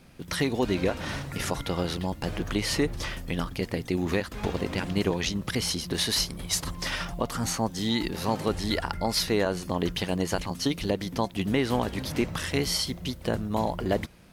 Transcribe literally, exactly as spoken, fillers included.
de très gros dégâts et fort heureusement pas de blessés. Une enquête a été ouverte pour déterminer l'origine précise de ce sinistre. Autre incendie, vendredi à Ansfeas dans les Pyrénées-Atlantiques, l'habitante d'une maison a dû quitter précipitamment l'habitat